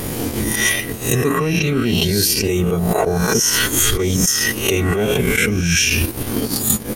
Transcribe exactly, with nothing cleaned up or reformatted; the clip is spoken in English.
The greatly reduced labor corpus of freights gained rapid promotion.